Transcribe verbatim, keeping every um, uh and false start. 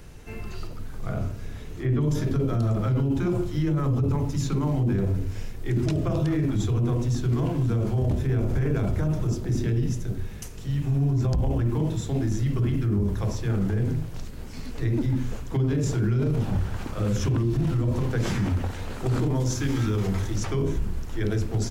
Voilà. Et donc c'est un, un auteur qui a un retentissement moderne. Et pour parler de ce retentissement, nous avons fait appel à quatre spécialistes qui, vous vous en rendrez compte, sont des hybrides Lovecraftiens eux-mêmes et qui connaissent l'œuvre euh, sur le bout de leur tentacule. Pour commencer, nous avons Christophe, qui est responsable